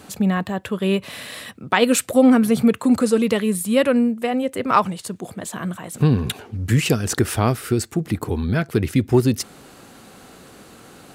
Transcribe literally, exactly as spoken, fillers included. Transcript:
Aminata Touré beigesprungen, haben sich mit Kuhnke solidarisiert und werden jetzt eben auch nicht zur Buchmesse anreisen. Hm, Bücher als Gefahr fürs Publikum. Merkwürdig, wie positioniert